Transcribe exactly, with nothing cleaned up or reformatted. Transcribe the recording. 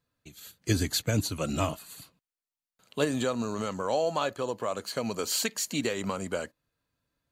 is expensive enough. Ladies and gentlemen, remember, all MyPillow products come with a sixty-day money-back